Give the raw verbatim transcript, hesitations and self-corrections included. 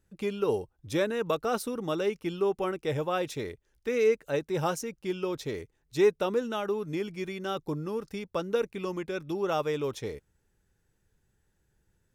કિલ્લો, જેને બકાસુર મલઈ કિલ્લો પણ કહેવાય છે, તે એક ઐતિહાસિક કિલ્લો છે જે તમિલનાડુ નીલગિરીના કુન્નુરથી પંદર કિલોમીટર દૂર આવેલો છે.